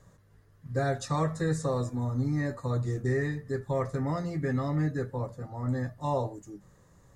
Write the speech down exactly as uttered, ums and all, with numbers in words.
در چارت سازمانی کاگب دپارتمانی به نام دپارتمان آ وجود دارد.